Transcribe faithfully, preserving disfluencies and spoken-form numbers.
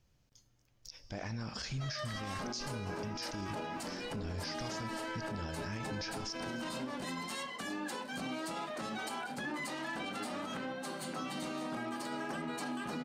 Bei einer chemischen Reaktion entstehen neue Stoffe mit neuen Eigenschaften.